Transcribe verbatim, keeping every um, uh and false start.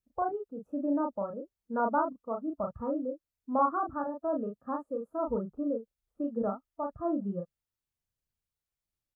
ପରି କିଛି ଦିନ ପରେ ନବାବ କହି ପଠାଇଲେ, ମହାଭାରତ ଲେଖା ଶେଷ ହୋଇଥିଲେ ଶୀଘ୍ର ପଠାଇ ଦିଅ।